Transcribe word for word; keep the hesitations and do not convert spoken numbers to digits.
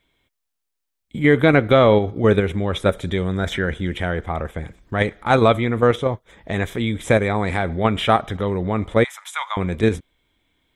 you're going to go where there's more stuff to do unless you're a huge Harry Potter fan, right? I love Universal, and if you said I only had one shot to go to one place, I'm still going to Disney.